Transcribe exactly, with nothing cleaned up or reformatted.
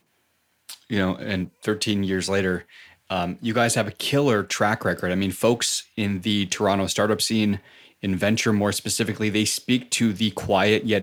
you know, and thirteen years later, um, you guys have a killer track record. I mean, folks in the Toronto startup scene, in venture more specifically, they speak to the quiet yet